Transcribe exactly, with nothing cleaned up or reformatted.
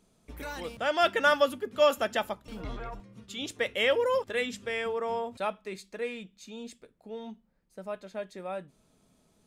Stai mă că n-am văzut cât costă acea factură. cincisprezece euro? treisprezece euro? șaptezeci și trei, cincisprezece... Cum să faci așa ceva?